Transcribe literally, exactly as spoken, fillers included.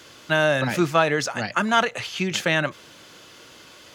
and right. Foo Fighters. I, right. I'm not a huge fan of